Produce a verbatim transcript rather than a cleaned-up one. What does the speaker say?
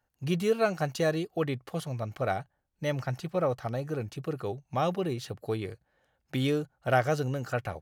गिदिर रांखान्थियारि अडिट फसंथानफोरा नेम-खान्थिफोराव थानाय गोरोन्थिफोरखौ माबोरै सोबख'यो, बेयो रागा जोंनो ओंखारथाव!